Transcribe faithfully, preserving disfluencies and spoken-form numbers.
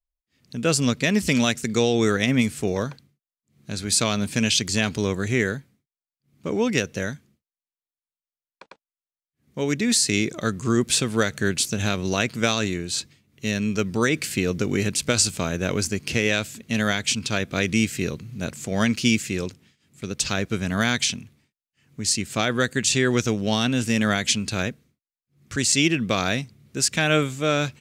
It doesn't look anything like the goal we were aiming for, as we saw in the finished example over here, but we'll get there. What we do see are groups of records that have like values in the break field that we had specified. That was the K F interaction type I D field, that foreign key field for the type of interaction. We see five records here with a one as the interaction type, preceded by this kind of uh,